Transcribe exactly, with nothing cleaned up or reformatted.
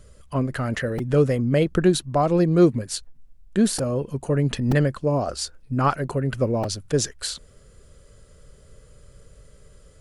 on the contrary, though they may produce bodily movements, do so according to mnemic laws, not according to the laws of physics.